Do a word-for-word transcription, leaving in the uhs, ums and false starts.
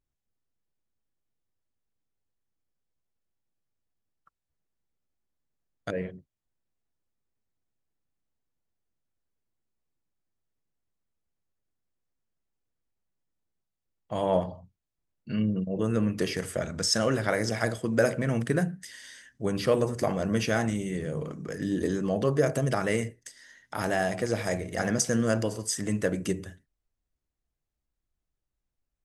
ايوه. اه. أمم، الموضوع ده منتشر فعلا، بس انا اقول لك على كذا حاجه خد بالك منهم كده، وان شاء الله تطلع مقرمشه يعني. ال- الموضوع بيعتمد على ايه؟ على كذا حاجه، يعني مثلا نوع البطاطس اللي انت بتجيبها.